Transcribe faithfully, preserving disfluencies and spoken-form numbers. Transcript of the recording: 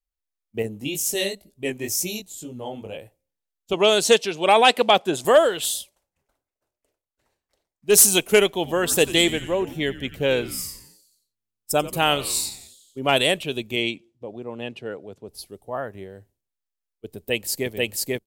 Bendiced, bendecid su nombre. So, brothers and sisters, what I like about this verse, this is a critical verse that David wrote here because sometimes we might enter the gate, but we don't enter it with what's required here, with the thanksgiving. Thanksgiving.